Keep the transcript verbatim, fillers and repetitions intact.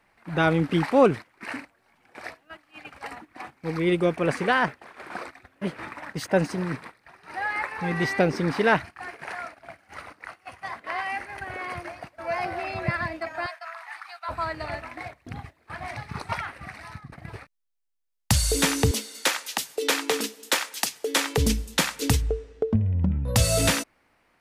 Daming people. Magliligaw pala sila. Ay, distancing. May distancing sila.